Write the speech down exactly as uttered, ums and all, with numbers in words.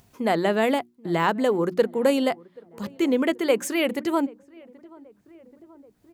நல்ல வேளை லேப்ல ஒருத்தர் கூட இல்ல. பத்து நிமிடத்துல எக்ஸ்ரே எடுத்துட்டு வந்து